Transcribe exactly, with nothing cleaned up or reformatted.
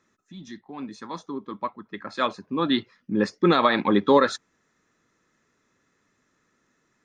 Fidži koondise vastuvõtul pakuti ka sealset nodi, millest põnevaim oli toores